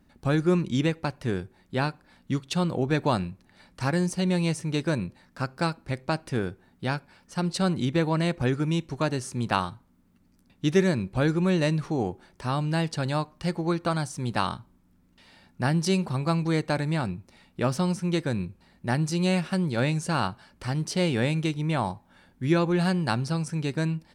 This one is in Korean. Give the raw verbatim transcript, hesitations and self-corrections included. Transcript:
벌금 이백 바트, 약 육천오백 원, 다른 세 명의 승객은 각각 백 바트, 약 삼천이백 원의 벌금이 부과됐습니다. 이들은 벌금을 낸 후 다음 날 저녁 태국을 떠났습니다. 난징 관광부에 따르면 여성 승객은 난징의 한 여행사 단체 여행객이며 위협을 한 남성 승객은